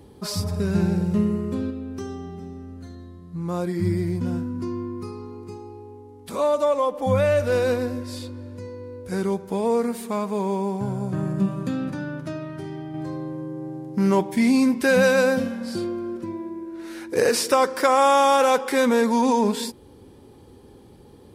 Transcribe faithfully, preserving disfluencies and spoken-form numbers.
Marina, todo lo puedes, pero por favor, no pintes esta cara que me gusta.